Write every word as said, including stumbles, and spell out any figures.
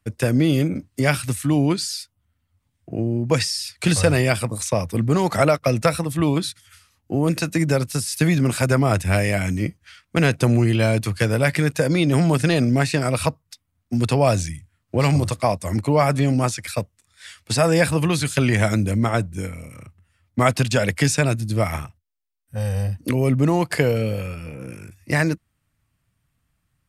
التأمين ياخذ فلوس وبس، كل سنة ياخذ أقساط. البنوك على الأقل تاخذ فلوس وأنت تقدر تستفيد من خدماتها، يعني منها التمويلات وكذا. لكن التأمين هم اثنين ماشيين على خط متوازي ولا هم متقاطع، كل واحد فيهم ماسك خط، بس هذا ياخذ فلوس ويخليها عنده، ما عاد ما عاد ترجع لك، كل سنة تدفعها. والبنوك يعني